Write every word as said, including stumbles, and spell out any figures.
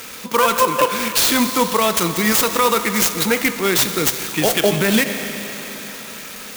procentų, šimtų procentų. Jis atrodo, kad jis, žinai, kaip šitas... Obelis.